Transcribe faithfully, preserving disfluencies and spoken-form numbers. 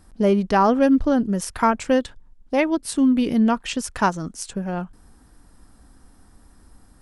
Lady Dalrymple and Miss Carteret, they would soon be innoxious cousins to her.